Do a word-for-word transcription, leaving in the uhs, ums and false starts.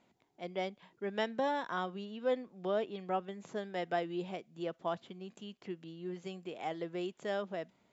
And then remember uh, we even were in Robinson whereby we had the opportunity to be using the elevator where